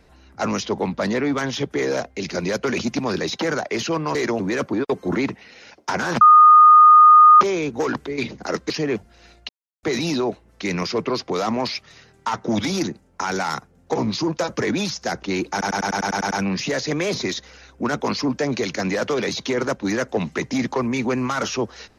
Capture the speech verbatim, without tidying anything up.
a nuestro compañero Iván Cepeda, el candidato legítimo de la izquierda. Eso no hubiera podido ocurrir a nadie. Qué golpe, Arturo, pedido que nosotros podamos acudir a la consulta prevista que a, a, a, anuncié hace meses, una consulta en que el candidato de la izquierda pudiera competir conmigo en marzo